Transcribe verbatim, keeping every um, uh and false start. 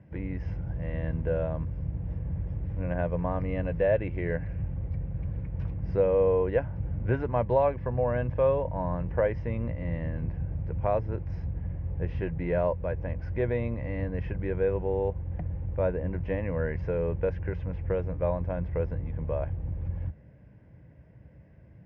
Bees, and um, I'm gonna have a mommy and a daddy here. So yeah, visit my blog for more info on pricing and deposits. They should be out by Thanksgiving, and they should be available by the end of January. So best Christmas present, Valentine's present you can buy.